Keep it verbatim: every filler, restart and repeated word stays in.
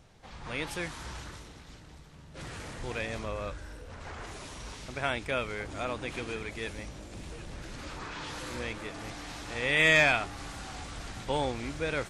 Lancer? Pull the ammo up. I'm behind cover. I don't think he'll be able to get me. You ain't get me. Yeah! Boom, you better